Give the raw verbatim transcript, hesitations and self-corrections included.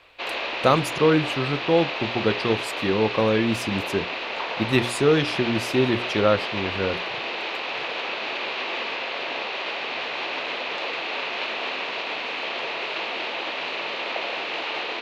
Там строились уже толпы пугачевские около виселицы, где все еще висели вчерашние жертвы.